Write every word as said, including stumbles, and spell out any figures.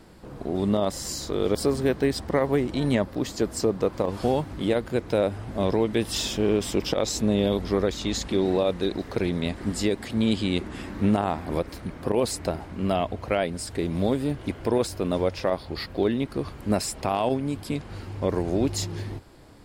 У нас з гэтай справай і не апусцяцца да таго, як гэта робяць сучасныя ўжо расійскія ўлады ў Крыме, дзе кнігі нават проста на украінскай мове і проста на вачах у школьніках настаўнікі рвуць